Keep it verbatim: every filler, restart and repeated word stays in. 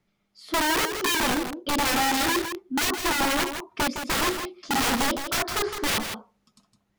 Son opinion est la même maintenant que celle qu'il avait autrefois.